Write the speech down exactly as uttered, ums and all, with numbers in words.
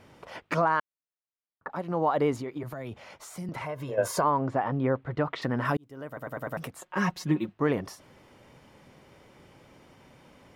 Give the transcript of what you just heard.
glam. I don't know what it is. You're you're very synth heavy yeah. in songs and your production and how you deliver. It's absolutely brilliant.